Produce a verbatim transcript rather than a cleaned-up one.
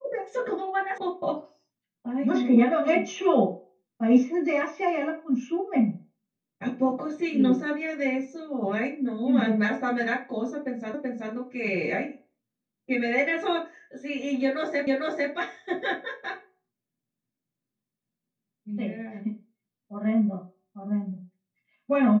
Eso, ¿cómo van a...? Ay, No, es que ya lo han no. hecho. Países de Asia ya lo consumen. ¿A poco sí? No Y, sabía de eso. Ay, no. a- y Hasta me da cosa pensando, pensando que, ay, que me den eso. Sí, y yo no sé, yo no sepa. sí, Yeah. horrendo, horrendo. Bueno,